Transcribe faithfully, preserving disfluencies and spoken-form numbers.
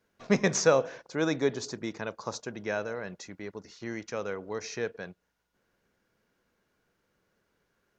And so it's really good just to be kind of clustered together and to be able to hear each other worship and